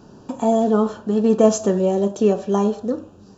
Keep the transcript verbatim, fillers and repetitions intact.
I don't know maybe that's the reality of life no